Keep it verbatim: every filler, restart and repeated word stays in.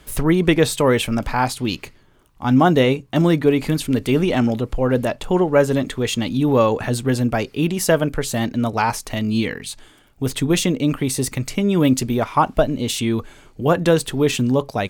Three biggest stories from the past week. On Monday, Emily Goodycoons from the Daily Emerald reported that total resident tuition at U O has risen by eighty-seven percent in the last ten years. With tuition increases continuing to be a hot-button issue, what does tuition look like